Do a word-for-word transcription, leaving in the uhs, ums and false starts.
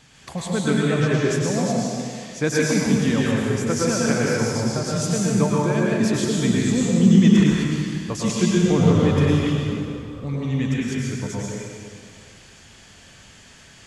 Transmettre de l'énergie à distance, c'est assez compliqué en fait, c'est assez intéressant. C'est un système d'antenne et ce sont des ondes millimétriques. Alors si je te dis onde millimétrique, onde millimétrique, c'est ce que c'est pensé.